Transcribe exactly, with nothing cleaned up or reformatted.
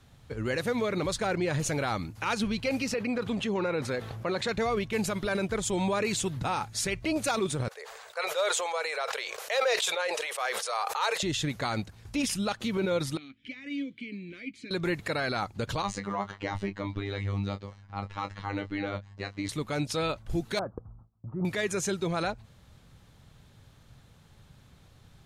Red F M वर नमस्कार, मी आहे संग्राम. आज वीकेंड की सेटिंग तर तुमची होणारच आहे, पण लक्षात ठेवा वीकेंड संपल्यानंतर सोमवारी सुद्धा सेटिंग चालूच राहते, कारण दर सोमवारी रात्री M H nine three five चा आरचे श्रीकांत तीस lucky winners karaoke night celebrate करायला द क्लासिक रॉक कॅफे कंपनीला घेऊन जातो. अर्थात खाणं पिणं या तीस लोकांचं फुकट. जिंकायचं असेल तुम्हाला